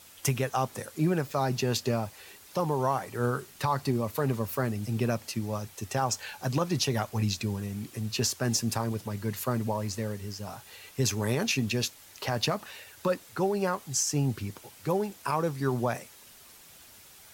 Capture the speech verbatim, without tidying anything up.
to get up there, even if I just uh, thumb a ride or talk to a friend of a friend and, and get up to uh, to Taos. I'd love to check out what he's doing and, and just spend some time with my good friend while he's there at his uh, his ranch and just catch up. But going out and seeing people, going out of your way